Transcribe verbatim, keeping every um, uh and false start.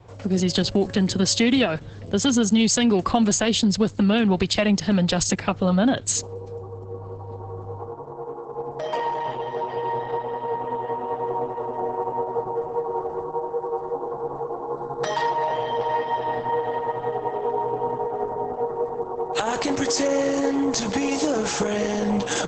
because he's just walked into the studio. This is his new single, Conversations with the Moon. We'll be chatting to him in just a couple of minutes. I can pretend to be the friend